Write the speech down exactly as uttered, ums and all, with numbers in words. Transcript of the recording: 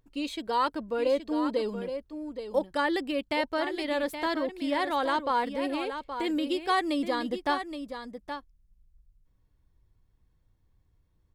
किश गाह्क बड़े धूं दे न। ओह् कल्ल गेटै पर मेरा रस्ता रोकियै रौला पा'रदे हे ते मिगी घर नेईं जान दित्ता।